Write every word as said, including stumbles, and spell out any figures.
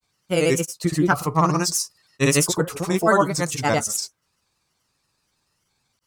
It's two, two tough opponents. They scored twenty-four against your Jets.